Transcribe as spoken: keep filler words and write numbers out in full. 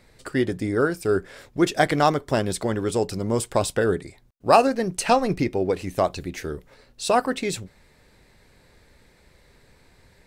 created the earth, or which economic plan is going to result in the most prosperity. Rather than telling people what he thought to be true, Socrates